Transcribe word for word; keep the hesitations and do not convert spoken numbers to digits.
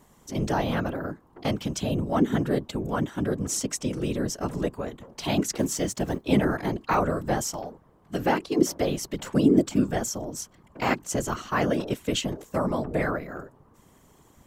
in diameter and contain one hundred to one hundred sixty liters of liquid. Tanks consist of an inner and outer vessel. The vacuum space between the two vessels acts as a highly efficient thermal barrier.